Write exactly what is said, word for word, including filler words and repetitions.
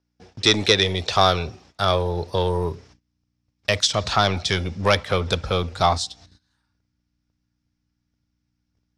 didn't get any time or, or extra time to record the podcast.